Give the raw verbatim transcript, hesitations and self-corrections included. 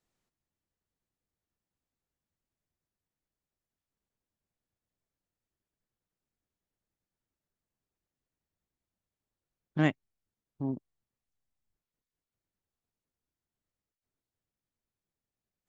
Ouais. Mm.